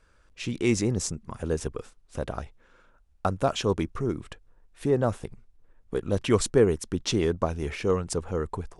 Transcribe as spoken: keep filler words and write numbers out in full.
"She is innocent, my Elizabeth," said I, "and that shall be proved. Fear nothing, but let your spirits be cheered by the assurance of her acquittal."